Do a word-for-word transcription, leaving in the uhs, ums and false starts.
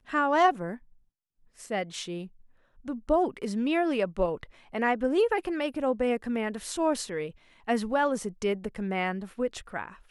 "However," said she, "the boat is merely a boat, and I believe I can make it obey a command of sorcery, as well as it did the command of witchcraft."